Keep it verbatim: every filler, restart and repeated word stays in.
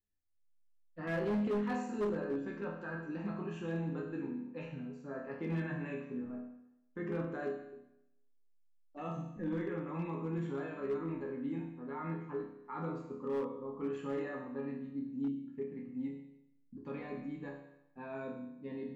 آه، يمكن حاسس الفكرة بتاعت اللي احنا كل شوية نبدل احنا بس اكننا هناك في اليابان. الفكرة بتاعت اه الفكرة ان هم كل شوية يغيروا مدربين، فده عامل حل عدم استقرار، هو كل شوية مدرب يجي جديد بفكر جديد بطريقة جديدة. آه يعني